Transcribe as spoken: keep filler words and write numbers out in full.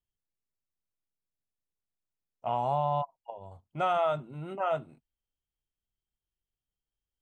哦哦，那那